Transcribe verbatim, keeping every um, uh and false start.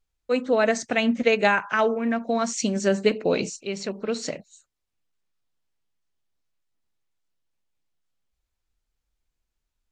oito horas para entregar a urna com as cinzas depois. Esse é o processo.